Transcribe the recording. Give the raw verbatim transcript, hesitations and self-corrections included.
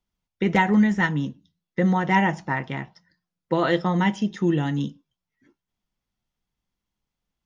به درون زمین، به مادرت برگرد، با اقامتی طولانی.